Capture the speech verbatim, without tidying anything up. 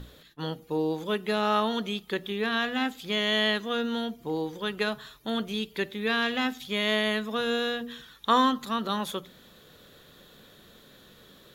Mon pauvre gars, on dit que tu as la fièvre, mon pauvre gars, on dit que tu as la fièvre, entrant dans son...